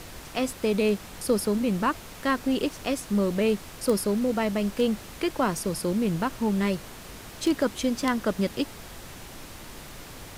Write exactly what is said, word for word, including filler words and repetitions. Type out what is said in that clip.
ét tê đê, xổ số miền Bắc, ca quy ích ét em bê, xổ số Mobile Banking, kết quả xổ số miền Bắc hôm nay. Truy cập chuyên trang cập nhật X